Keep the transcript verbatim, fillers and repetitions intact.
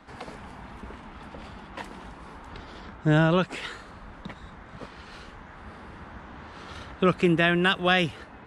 Now look, looking down that way,